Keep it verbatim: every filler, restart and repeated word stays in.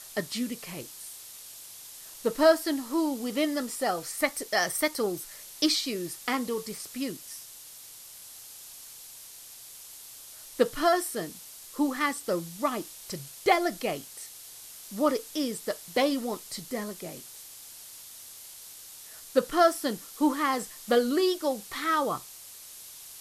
adjudicates. The person who within themselves set, uh, settles issues and or disputes. The person who has the right to delegate what it is that they want to delegate. The person who has the legal power